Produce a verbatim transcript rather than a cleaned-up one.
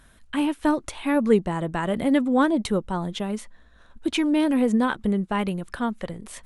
I have felt terribly bad about it and have wanted to apologize, but your manner has not been inviting of confidence.